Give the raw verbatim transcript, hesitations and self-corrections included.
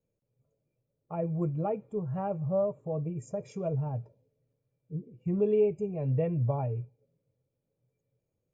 I would like to have her for the sexual hat, humiliating and then bye.